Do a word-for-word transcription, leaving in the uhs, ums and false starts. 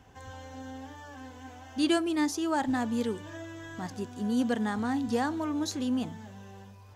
Didominasi warna biru, masjid ini bernama Jamul Muslimin.